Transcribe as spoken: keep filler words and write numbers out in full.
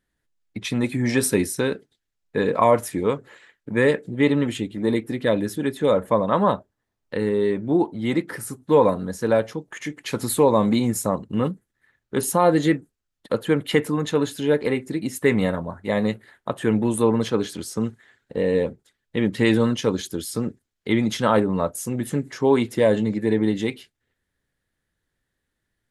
içindeki hücre sayısı e, artıyor ve verimli bir şekilde elektrik eldesi üretiyorlar falan ama e, bu yeri kısıtlı olan mesela çok küçük çatısı olan bir insanın ve sadece atıyorum kettle'ını çalıştıracak elektrik istemeyen ama yani atıyorum buzdolabını çalıştırsın, e, ne bileyim televizyonunu çalıştırsın, evin içini aydınlatsın, bütün çoğu ihtiyacını giderebilecek